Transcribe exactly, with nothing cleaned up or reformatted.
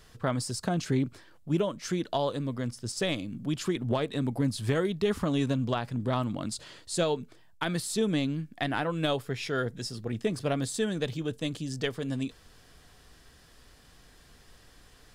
premise this country, we don't treat all immigrants the same. We treat white immigrants very differently than black and brown ones. So I'm assuming, and I don't know for sure if this is what he thinks, but I'm assuming that he would think he's different than the